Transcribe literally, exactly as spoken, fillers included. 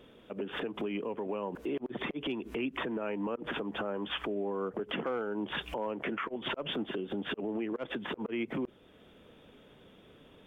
is simply overwhelmed. It was taking eight to nine months sometimes for returns on controlled substances. And so when we arrested somebody who